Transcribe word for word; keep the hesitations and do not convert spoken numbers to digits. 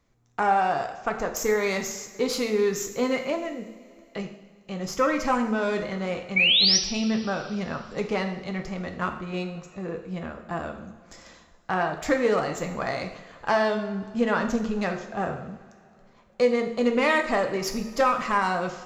uh, fucked up serious issues in a, in a, in a storytelling mode, in a in an entertainment mode. You know, again, entertainment not being uh, you know um, a trivializing way. Um, you know, I'm thinking of um, in in America at least, we don't have